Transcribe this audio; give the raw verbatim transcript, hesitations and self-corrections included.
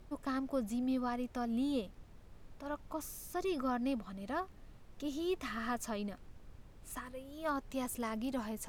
यो कामको जिम्मेवारी त लिएँ, तर कसरी गर्ने भनेर केही थाहा छैन। साह्रै अत्यास लागिरहेछ।